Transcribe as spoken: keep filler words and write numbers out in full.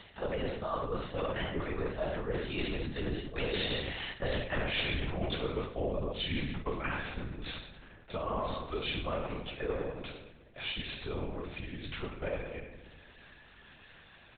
his father was so angry with her for refusing to do his wish that actually called her before the Duke of Athens to ask that she might be killed if she still refused to obey.